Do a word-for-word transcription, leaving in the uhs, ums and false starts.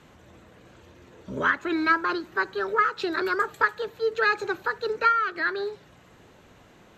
Watch when nobody fucking watching. I mean, I'm gonna fucking feed you out to the fucking dog, I mean.